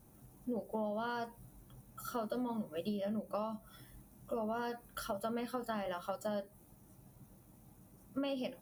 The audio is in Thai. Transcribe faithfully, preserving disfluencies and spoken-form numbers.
หนูกลัวว่าเขาจะมองหนูไม่ดีแล้วหนูก็กลัวว่าเขาจะไม่เข้าใจแล้วเขาจะไม่เห็น